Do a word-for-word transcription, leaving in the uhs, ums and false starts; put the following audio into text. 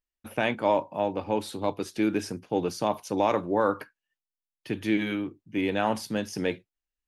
thank all, all the hosts who help us do this and pull this off. It's a lot of work to do the announcements, to make